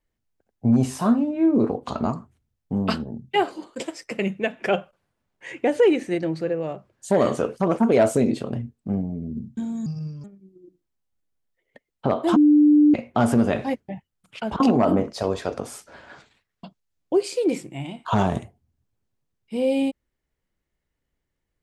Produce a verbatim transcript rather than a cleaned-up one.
に、さんユーロかな。うあ、ん。いや、ほ確かになんか、安いですね、でもそれは。そうなんですよ。多分、多分安いんでしょうね。うん。うん。ただ、パン、なんねあ、すみません。はいはい。あ、パンはめっきパン、ちゃ美味しかったです。美味しいんですね。はい。へえ。